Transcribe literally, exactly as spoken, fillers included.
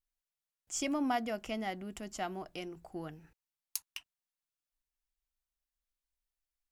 Chiemo ma Jo-Kenya duto chamo en kuon.